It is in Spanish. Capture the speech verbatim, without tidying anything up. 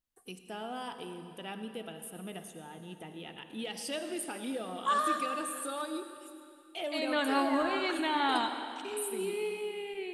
Estaba en trámite para hacerme la ciudadanía italiana y ayer me salió, así que ahora soy europea. ¡Enhorabuena! ¡Qué sí. bien!